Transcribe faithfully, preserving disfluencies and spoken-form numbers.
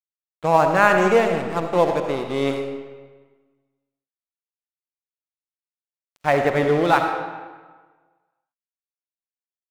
ก่อนหน้านี้ก็ยังเห็นทำตัวปกติดีใครจะไปรู้ล่ะ